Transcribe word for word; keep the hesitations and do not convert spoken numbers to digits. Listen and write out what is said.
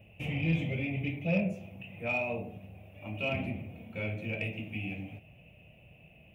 A few years, you got any big plans? Yeah, I'm trying to go to the A T P and